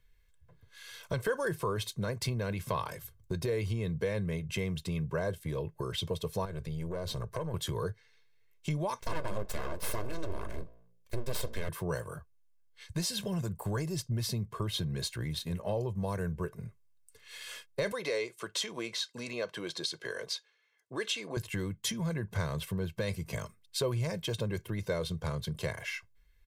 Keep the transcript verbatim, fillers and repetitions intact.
On February first, nineteen ninety-five, the day he and bandmate James Dean Bradfield were supposed to fly to the U S on a promo tour, he walked out of a hotel at seven in the morning and disappeared forever. This is one of the greatest missing person mysteries in all of modern Britain. Every day for two weeks leading up to his disappearance, Ritchie withdrew two hundred pounds from his bank account, so he had just under three thousand pounds in cash.